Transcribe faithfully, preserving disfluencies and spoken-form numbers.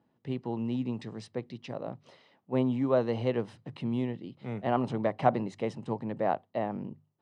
people needing to respect each other when you are the head of a community. Mm. And I'm not talking about Cub in this case, I'm talking about um,